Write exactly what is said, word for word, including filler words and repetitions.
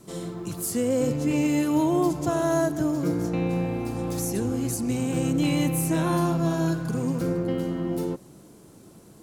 И цепи упадут, все изменится вокруг.